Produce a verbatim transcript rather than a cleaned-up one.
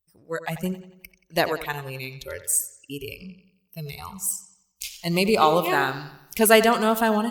we're, I think that we're kind of leaning towards eating the males. And maybe all of yeah. them. Because I don't know if I want to